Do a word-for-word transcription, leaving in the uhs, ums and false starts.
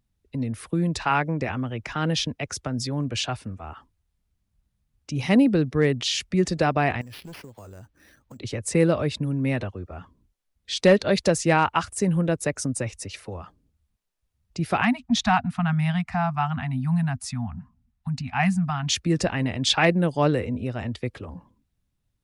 in den frühen Tagen der amerikanischen Expansion beschaffen war. Die Hannibal Bridge spielte dabei eine Schlüsselrolle und ich erzähle euch nun mehr darüber. Stellt euch das Jahr achtzehnhundertsechsundsechzig vor. Die Vereinigten Staaten von Amerika waren eine junge Nation und die Eisenbahn spielte eine entscheidende Rolle in ihrer Entwicklung.